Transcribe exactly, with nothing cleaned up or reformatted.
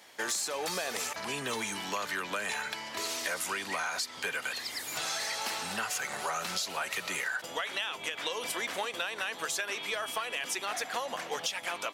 There's so many. We know you love your land, every last bit of it. Nothing runs like a Deere. Right now, get low three point nine nine percent A P R financing on Tacoma, or check out the